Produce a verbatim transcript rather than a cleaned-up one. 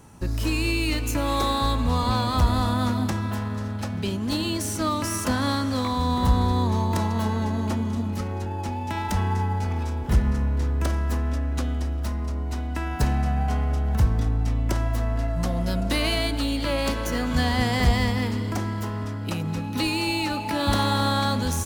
Qui est en moi, béni son saint nom. Mon âme bénit l'Éternel.